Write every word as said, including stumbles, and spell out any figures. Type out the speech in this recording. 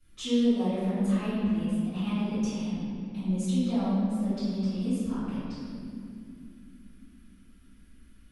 drew the letter from its hiding place, and handed it to him, and Mister Doe slipped it into his pocket.